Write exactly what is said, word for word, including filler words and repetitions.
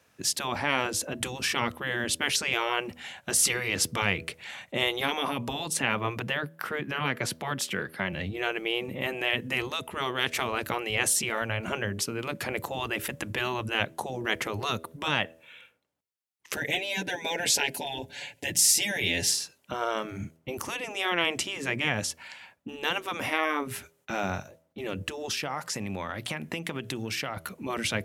still has a dual shock rear, especially on a serious bike. And Yamaha Bolts have them, but they're they're like a Sportster kind of, you know what I mean? And they they look real retro, like on the S C R nine hundred. So they look kind of cool. They fit the bill of that cool retro look. But for any other motorcycle that's serious, um, including the R nine Ts, I guess, none of them have uh, you know dual shocks anymore. I can't think of a dual shock motorcycle